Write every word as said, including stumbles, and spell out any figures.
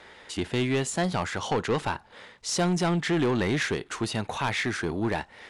起飞约三小时后折返，湘江支流累水出现跨市水污染，